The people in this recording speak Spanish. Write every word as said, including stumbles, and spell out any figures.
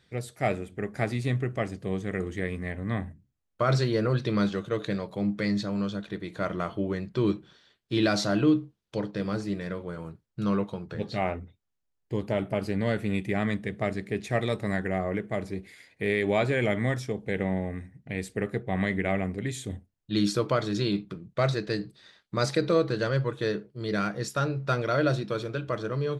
Los casos, pero casi siempre, parce, todo se reduce a dinero, ¿no? Parce, y en últimas, yo creo que no compensa uno sacrificar la juventud y la salud por temas de dinero, huevón. No lo compensa. Total, total, parce, no, definitivamente, parce, qué charla tan agradable, parce. Eh, voy a hacer el almuerzo, pero eh, espero que podamos ir hablando, listo. Listo, parce, sí, p- parce, te, más que todo te llame porque, mira, es tan, tan grave la situación del parcero mío